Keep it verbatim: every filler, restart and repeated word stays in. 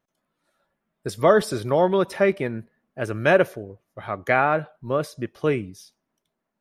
This verse is normally taken as a metaphor for how God must be pleased.